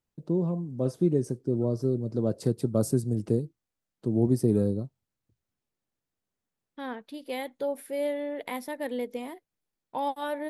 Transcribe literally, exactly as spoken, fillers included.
तो हम बस भी ले सकते हैं वहाँ से, मतलब अच्छे अच्छे बसेस मिलते हैं, तो वो भी सही रहेगा। हाँ ठीक है, तो फिर ऐसा कर लेते हैं। और